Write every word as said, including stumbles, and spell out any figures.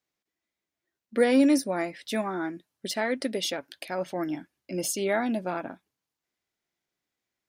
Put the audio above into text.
Bray and his wife, Joanne, retired to Bishop, California, in the Sierra Nevada.